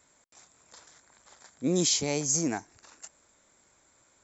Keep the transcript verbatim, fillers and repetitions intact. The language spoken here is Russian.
нищая зина